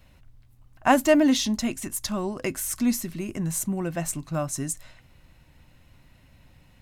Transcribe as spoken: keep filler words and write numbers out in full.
As demolition takes its toll exclusively in the smaller vessel classes,